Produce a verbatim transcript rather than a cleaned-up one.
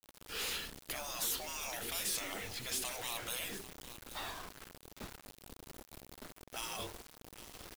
Got a little swollen on your face there. Did you get stung by a bee? Oh.